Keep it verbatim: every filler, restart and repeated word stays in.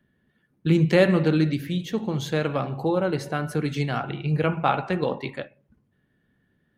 L'interno dell'edificio conserva ancora le stanze originali, in gran parte gotiche.